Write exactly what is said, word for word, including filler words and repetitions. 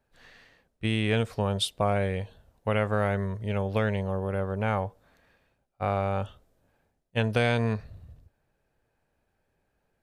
be influenced by whatever I'm, you know, learning or whatever now. Uh, and then